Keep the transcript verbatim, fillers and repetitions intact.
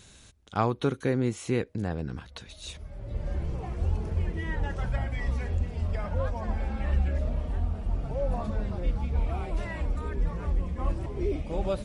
Autorka emisije Nevena Matović.